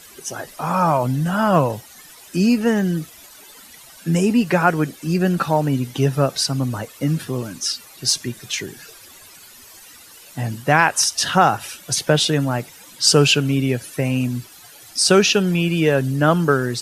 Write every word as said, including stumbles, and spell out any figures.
it's like, oh no, even maybe God would even call me to give up some of my influence to speak the truth. And that's tough, especially in like social media fame, social media numbers